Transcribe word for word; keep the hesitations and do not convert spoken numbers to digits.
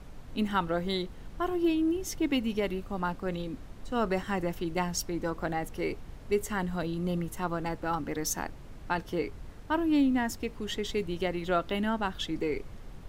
این همراهی برای این نیست که به دیگری کمک کنیم تا به هدفی دست پیدا کند که به تنهایی نمیتواند به آن برسد، بلکه برای این است که کوشش دیگری را غنا بخشیده